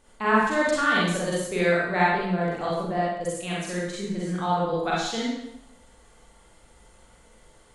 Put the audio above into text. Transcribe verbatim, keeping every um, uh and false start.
After a time, said the spirit, rapping by the alphabet as answer to his inaudible question.